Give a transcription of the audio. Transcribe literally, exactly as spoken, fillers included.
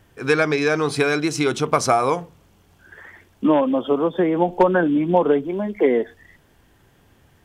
de la medida anunciada el dieciocho pasado? No, nosotros seguimos con el mismo régimen que es